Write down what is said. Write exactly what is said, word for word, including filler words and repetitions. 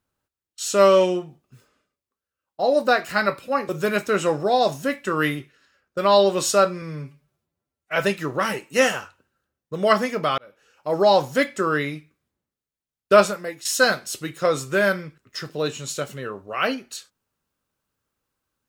So, all of that kind of point. But then if there's a Raw victory, then all of a sudden, I think you're right. Yeah. The more I think about it, a Raw victory doesn't make sense because then Triple H and Stephanie are right.